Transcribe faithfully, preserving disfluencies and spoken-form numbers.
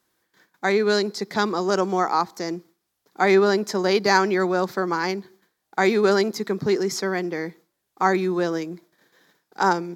Are you willing to come a little more often? Are you willing to lay down your will for mine? Are you willing to completely surrender? Are you willing? Um,